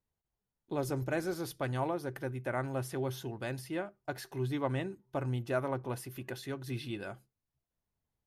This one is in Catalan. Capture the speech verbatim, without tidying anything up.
Les empreses espanyoles acreditaran la seua solvència exclusivament per mitjà de la classificació exigida.